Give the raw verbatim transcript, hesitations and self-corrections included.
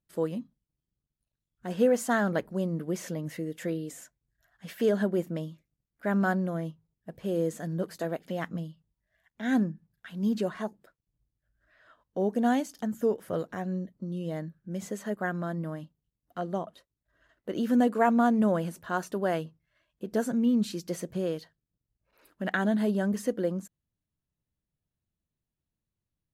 For you. I hear a sound like wind whistling through the trees. I feel her with me. Grandma Noi appears and looks directly at me. Anne, I need your help. Organised and thoughtful Anne Nguyen misses her Grandma Noi. A lot. But even though Grandma Noi has passed away, it doesn't mean she's disappeared. When Anne and her younger siblings